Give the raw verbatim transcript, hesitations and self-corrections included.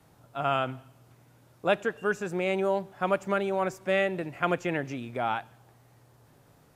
Um, electric versus manual, how much money you want to spend and how much energy you got.